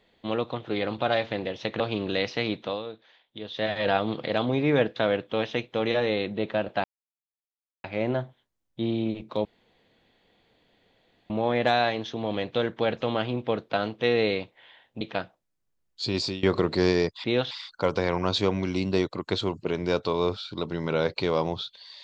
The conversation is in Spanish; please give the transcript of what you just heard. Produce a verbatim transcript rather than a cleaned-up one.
cómo lo construyeron para defenderse que los ingleses y todo. Y o sea, era, un- era muy divertido ver toda esa historia de, de Cartagena y cómo era en su momento el puerto más importante de Ica. Sí, sí, yo creo que Sí, o Cartagena es una ciudad muy linda, yo creo que sorprende a todos la primera vez que vamos.